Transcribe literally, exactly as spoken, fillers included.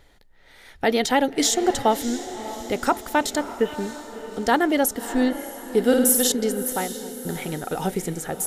Weil die Entscheidung ist schon getroffen, der Kopf quatscht das Wissen und dann haben wir das Gefühl, wir würden zwischen diesen zwei hängen. Häufig sind es halt